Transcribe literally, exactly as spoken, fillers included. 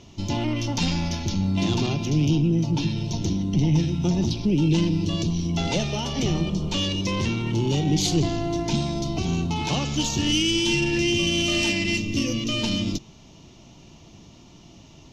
Am I dreaming? Am I dreaming? If I am, let me see. Cause to see